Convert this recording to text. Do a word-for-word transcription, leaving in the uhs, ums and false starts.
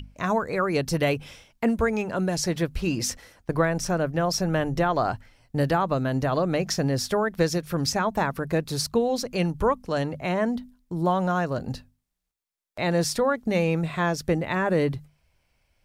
our area today and bringing a message of peace. The grandson of Nelson Mandela, Ndaba Mandela, makes an historic visit from South Africa to schools in Brooklyn and Long Island. An historic name has been added